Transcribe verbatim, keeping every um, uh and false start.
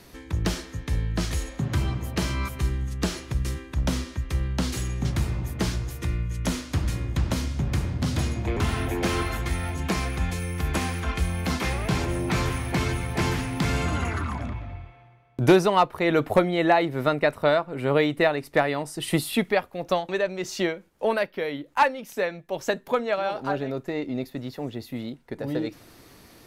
Deux ans après le premier live vingt-quatre heures, je réitère l'expérience, je suis super content. Mesdames, messieurs, on accueille Amixem pour cette première heure. Moi j'ai noté une expédition que j'ai suivie, que tu as oui. fait avec...